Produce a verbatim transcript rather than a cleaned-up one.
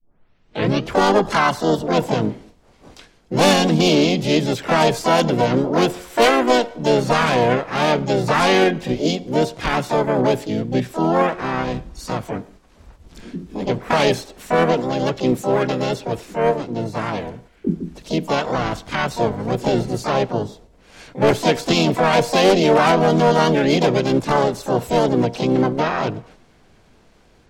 and the twelve apostles with him. Then he, Jesus Christ, said to them, with fervent desire, I have desired to eat this Passover with you before I suffer. Think of Christ fervently looking forward to this with fervent desire to keep that last Passover with his disciples. Verse sixteen, for I say to you, I will no longer eat of it until it's fulfilled in the kingdom of God.